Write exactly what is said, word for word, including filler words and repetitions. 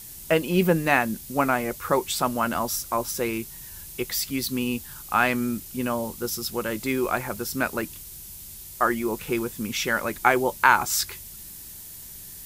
And even then, when I approach someone else, I'll say, excuse me, I'm, you know, this is what I do. I have this met, like, are you okay with me sharing? Like, I will ask.